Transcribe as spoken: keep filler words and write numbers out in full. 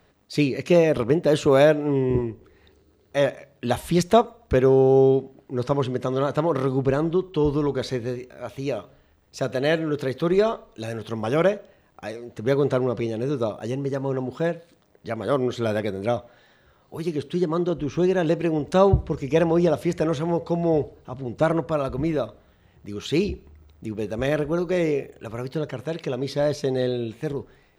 Sí, es que de repente eso es, mm, es la fiesta, pero no estamos inventando nada, estamos recuperando todo lo que se de- hacía. O sea, tener nuestra historia, la de nuestros mayores. Ay, te voy a contar una pequeña anécdota. Ayer me llama una mujer, ya mayor, no sé la edad que tendrá. Oye, que estoy llamando a tu suegra, le he preguntado porque queremos ir a la fiesta, no sabemos cómo apuntarnos para la comida. Digo, sí. Digo, pero también recuerdo que la habrás visto en el cartel que la misa es en el cerro.